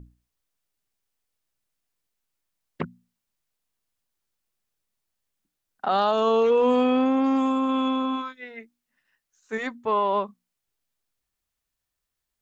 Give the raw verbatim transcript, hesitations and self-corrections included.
Ay, sí, po.